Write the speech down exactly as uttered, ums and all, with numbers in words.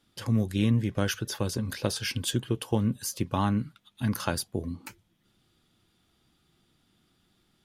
Homogen wie beispielsweise im klassischen Zyklotron ist die Bahn ein Kreisbogen.